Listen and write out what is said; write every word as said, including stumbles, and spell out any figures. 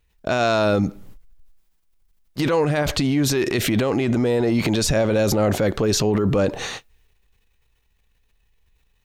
Um, you don't have to use it if you don't need the mana. You can just have it as an artifact placeholder, but